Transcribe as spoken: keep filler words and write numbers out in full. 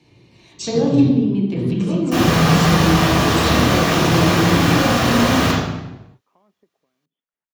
Pero hay un límite físico.